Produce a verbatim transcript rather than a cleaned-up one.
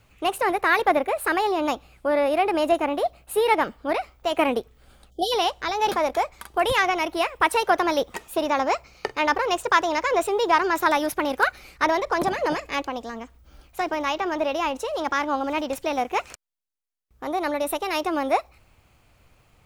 Next வந்து தாளிப்பதற்கு சமையல் எண்ணெய் ஒரு இரண்டு மேஜை கரண்டி, சீரகம் ஒரு தேக்கரண்டி. மேலே அலங்கரிப்பதற்கு பொடியாக நறுக்கிய பச்சை கொத்தமல்லி சிறிதளவு. அண்ட் அப்புறம் நெக்ஸ்ட் பார்த்தீங்கன்னாக்கா அந்த சிந்தி கரம் மசாலா யூஸ் பண்ணியிருக்கோம், அது வந்து கொஞ்சமாக நம்ம ஆட் பண்ணிக்கலாங்க. ஸோ இப்போ இந்த ஐட்டம் வந்து ரெடி ஆகிடுச்சு. நீங்கள் பாருங்கள், உங்கள் முன்னாடி டிஸ்பிளேல இருக்குது. வந்து நம்மளுடைய செகண்ட் ஐட்டம் வந்து